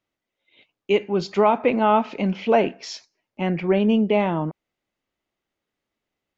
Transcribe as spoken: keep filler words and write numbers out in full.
It was dropping off in flakes and raining down.